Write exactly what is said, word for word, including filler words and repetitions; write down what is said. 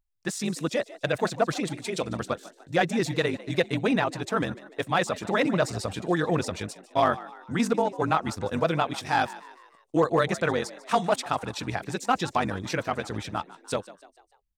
This seems legit. And then of course, if numbers change, we can change all the numbers, but the idea is you get a you get a way now to determine if my assumptions or anyone else's assumptions or your own assumptions are reasonable or not reasonable, and whether or not we should have, or or I guess better way is how much confidence should we have? Because it's not just binary, we should have confidence or we should not. So